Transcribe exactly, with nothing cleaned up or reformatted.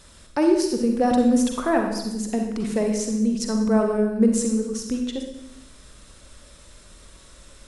I used to think that of Mister Krause with his empty face and neat umbrella and mincing little speeches.